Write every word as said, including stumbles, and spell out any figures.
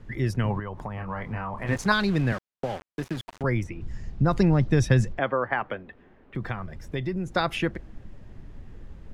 is no real plan right now, and it's not even their fault. This is crazy. Nothing like this has ever happened to comics. They didn't stop shipping